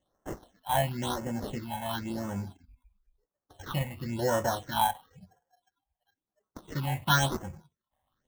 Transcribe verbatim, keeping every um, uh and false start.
I'm not going to sit and argue and say anything more about that. So then find them.